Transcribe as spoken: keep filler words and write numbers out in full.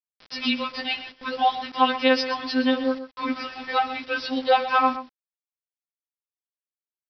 Thank you for connecting with all the podcasts on to the network. Go to the network.